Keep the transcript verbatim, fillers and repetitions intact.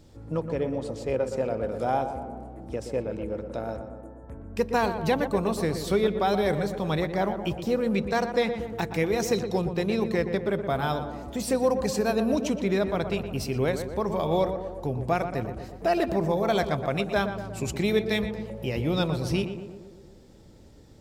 No queremos hacer hacia la verdad y hacia la libertad. ¿Qué tal? Ya me conoces, soy el padre Ernesto María Caro y quiero invitarte a que veas el contenido que te he preparado. Estoy seguro que será de mucha utilidad para ti y si lo es, por favor, compártelo. Dale por favor a la campanita, suscríbete y ayúdanos así